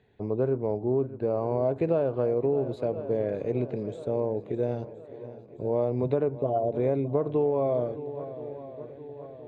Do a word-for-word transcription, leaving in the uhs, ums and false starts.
المدرب موجود، هو أكيد هيغيروه بسبب قلة المستوى وكده. هو المدرب بتاع الريال برضه هو